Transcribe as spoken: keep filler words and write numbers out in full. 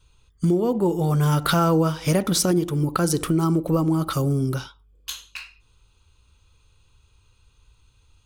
Muwogo ono akaawa era tusaanye tumukaze tunaamukubamu akawunga.